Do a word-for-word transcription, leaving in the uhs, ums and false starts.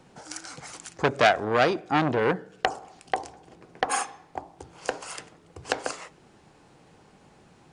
put that right under